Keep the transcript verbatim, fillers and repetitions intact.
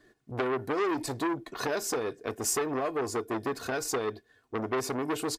their ability to do chesed at the same levels that they did chesed when the Beis HaMikdash was